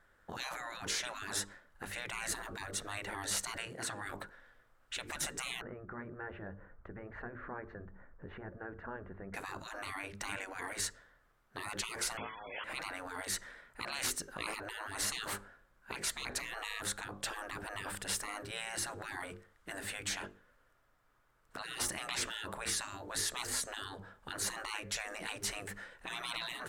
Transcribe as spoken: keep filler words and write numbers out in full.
Whoever old she was, a few days on a boat made her as steady as a rock. She put it down in great measure to being so frightened that she had no time to think about ordinary daily worries. Neither Jackson or I had any worries. At least I had none myself. I expect our nerves got toned up enough to stand years of worry in the future. The last English mark we saw was Smith's Knoll on Sunday, June the eighteenth, and we made a land